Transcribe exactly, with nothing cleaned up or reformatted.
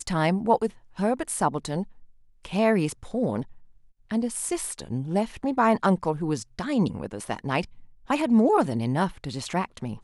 time, what with Herbert Subaltern, Carey's pawn, and a cistern left me by an uncle who was dining with us that night, I had more than enough to distract me.